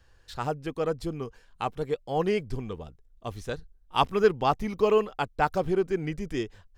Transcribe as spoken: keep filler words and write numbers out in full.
সাহায্য করার জন্য আপনাকে অনেক ধন্যবাদ, অফিসার। আপনাদের বাতিলকরণ আর টাকা ফেরতের নীতিতে